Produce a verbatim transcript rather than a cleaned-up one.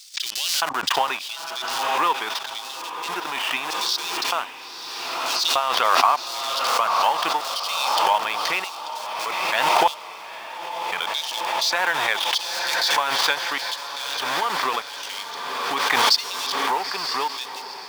to one hundred twenty drill bits into the machine at the time. Allows our op to run multiple while maintaining and quality. In addition, Saturn has spun centuries and one drilling with continuous broken drill bit